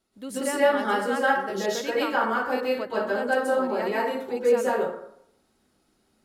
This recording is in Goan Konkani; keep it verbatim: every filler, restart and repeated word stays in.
दुसऱ्या म्हाझुजांत लश्करी कामां खातीर पतंगांचो मर्यादीत उपेग जालो.